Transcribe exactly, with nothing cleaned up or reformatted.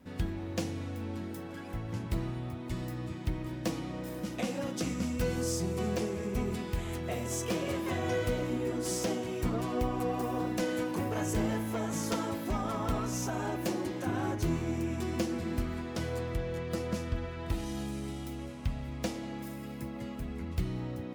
Eu disse, eis que veio o Senhor, com prazer faço a vossa vontade.